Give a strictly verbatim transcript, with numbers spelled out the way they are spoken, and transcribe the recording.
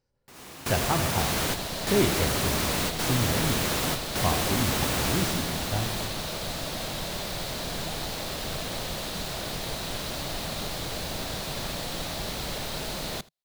在他们看来，这件事情轻而易举，仿佛一场游戏一般。